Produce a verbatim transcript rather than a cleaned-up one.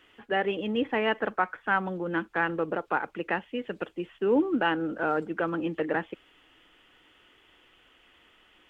dari ini saya terpaksa menggunakan beberapa aplikasi seperti Zoom dan uh, juga mengintegrasi